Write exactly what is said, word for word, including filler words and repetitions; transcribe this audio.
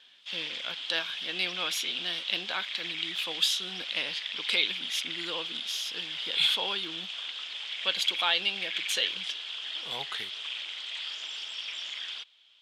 Og der, jeg nævner også en af andagterne lige forsiden af lokalavisen Hvidovre her i forrige uge, hvor der stod regningen er betalt. Okay.